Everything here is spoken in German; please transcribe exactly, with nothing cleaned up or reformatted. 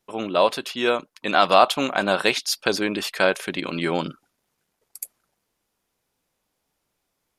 lautet hier „in Erwartung einer Rechtspersönlichkeit für die Union“.